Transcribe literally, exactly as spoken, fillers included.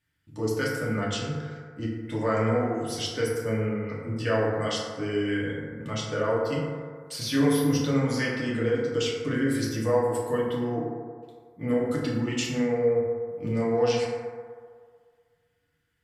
по естествен начин и това е много съществен дял от нашите, нашите работи. Със сигурност Нощта на музеите и галериите беше първият фестивал, в който много категорично наложих